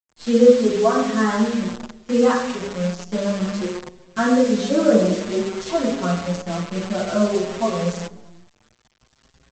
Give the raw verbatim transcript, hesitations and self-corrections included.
She lifted one hand theatrically staring into, and luxuriously terrified herself with her old horrors.